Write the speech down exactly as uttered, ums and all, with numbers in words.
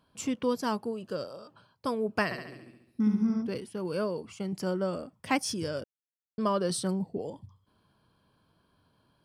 去多照顾一个动物伴侣。嗯哼，对，所以我又选择了开启了猫的生活。